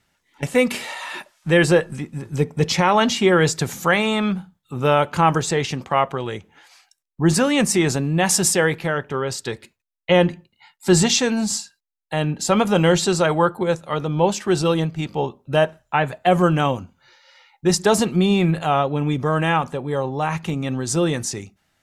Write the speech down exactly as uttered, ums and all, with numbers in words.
I think there's a the, the, the challenge here is to frame the conversation properly. Resiliency is a necessary characteristic, and physicians and some of the nurses I work with are the most resilient people that I've ever known. This doesn't mean uh, when we burn out that we are lacking in resiliency.